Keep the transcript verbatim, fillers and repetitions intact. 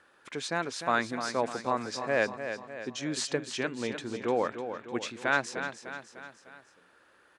After satisfying himself upon this head, the Jew stepped gently to the door, which he fastened.